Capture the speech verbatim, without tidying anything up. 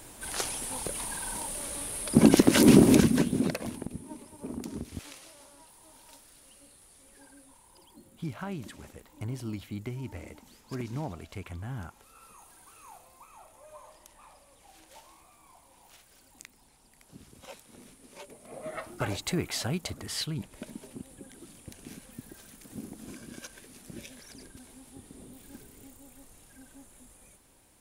He hides with it in his leafy daybed, where he'd normally take a nap. But he's too excited to sleep.